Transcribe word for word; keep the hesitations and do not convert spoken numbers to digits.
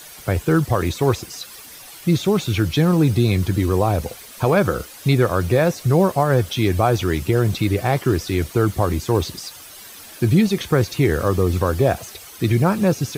by third-party sources. These sources are generally deemed to be reliable. However, neither our guests nor R F G Advisory guarantee the accuracy of third-party sources. The views expressed here are those of our guest. They do not necessarily